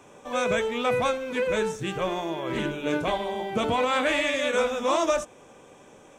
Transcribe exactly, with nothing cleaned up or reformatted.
Avec la femme du président, il est temps de prendre un rire. On va